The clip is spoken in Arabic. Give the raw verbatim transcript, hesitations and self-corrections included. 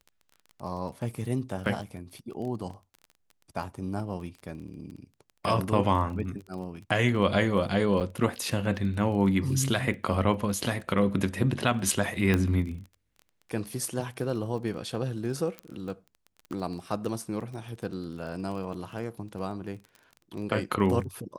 اه فاكر انت فاك- بقى كان في اوضه بتاعت النووي، كان اه كان جوه بيت طبعا. النووي. ايوه ايوه ايوه، تروح تشغل النووي وسلاح الكهرباء وسلاح الكهرباء. كنت بتحب تلعب بسلاح ايه يا زميلي؟ كان في سلاح كده اللي هو بيبقى شبه الليزر، اللي لما حد مثلا يروح ناحيه النووي ولا حاجه كنت بعمل ايه؟ قوم جاي فاكره. طرف